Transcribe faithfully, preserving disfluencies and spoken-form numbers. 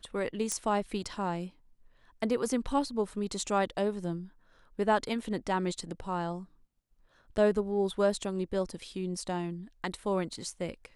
were at least five feet high, and it was impossible for me to stride over them without infinite damage to the pile, though the walls were strongly built of hewn stone and four inches thick.